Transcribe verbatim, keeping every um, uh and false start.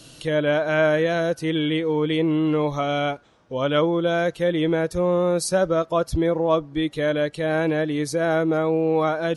لآيات لأولي النهى ولولا كلمة سبقت من ربك لكان لزاما وأجلا